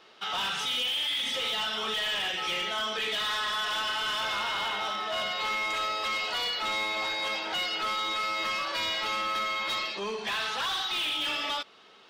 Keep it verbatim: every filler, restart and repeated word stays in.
Paciência e a mulher que não brigava. O casal tinha uma